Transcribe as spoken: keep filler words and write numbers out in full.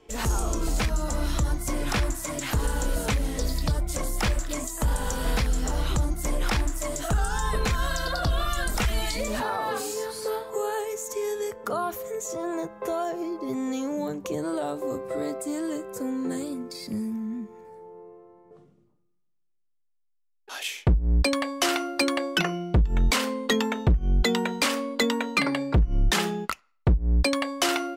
house. Haunted, haunted house. You're just stuck inside. Haunted, haunted. I'm a haunted house. Words till the coffins in the third. Anyone can love a pretty little mansion. Hush.